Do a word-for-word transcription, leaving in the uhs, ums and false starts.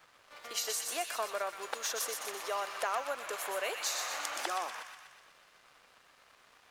Ist das die Kamera, wo du schon seit einem Jahr dauernd davor redest? Ja.